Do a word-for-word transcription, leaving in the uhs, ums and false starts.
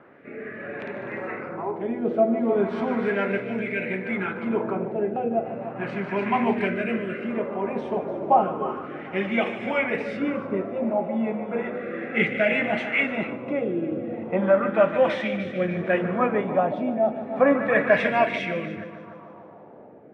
Queridos amigos del sur de la República Argentina, aquí los Cantores Lalda, les informamos que andaremos de gira por esos pagos. El día jueves siete de noviembre estaremos en Esquel, en la ruta doscientos cincuenta y nueve y Gallina, frente a la estación Acción.